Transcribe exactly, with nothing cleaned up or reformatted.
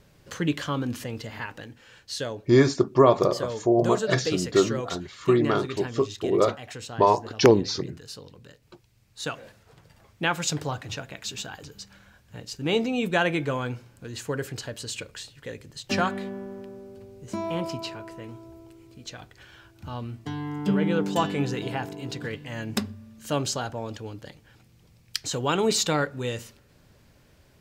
Pretty common thing to happen. So here's the brother so of former Essendon and Fremantle footballer Mark Johnson. This a little bit. So now for some pluck and chuck exercises. All right, so the main thing you've got to get going are these four different types of strokes. You've got to get this chuck, this anti-chuck thing, anti-chuck, um, the regular pluckings that you have to integrate, and thumb slap all into one thing. So why don't we start with